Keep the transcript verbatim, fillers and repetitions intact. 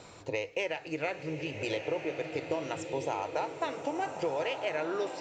Era irraggiungibile proprio perché donna sposata, tanto maggiore era lo